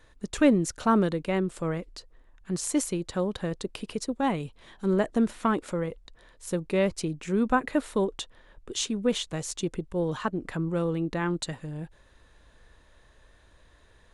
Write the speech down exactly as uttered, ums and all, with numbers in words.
The twins clamoured again for it, and Sissy told her to kick it away and let them fight for it, so Gertie drew back her foot, but she wished their stupid ball hadn't come rolling down to her.